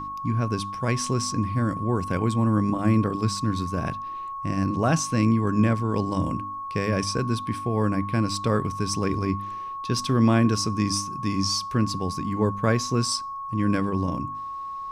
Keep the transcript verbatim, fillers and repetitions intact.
You have this priceless inherent worth. I always want to remind our listeners of that. And last thing, you are never alone. Okay, I said this before, and I kind of start with this lately, just to remind us of these, these principles, that you are priceless and you're never alone.